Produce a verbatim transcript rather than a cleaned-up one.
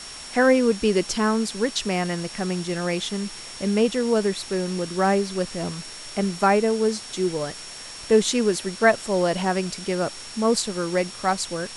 Harry would be the town's rich man in the coming generation, and Major Witherspoon would rise with him, and Vida was jubilant, though she was regretful at having to give up most of her Red Cross work.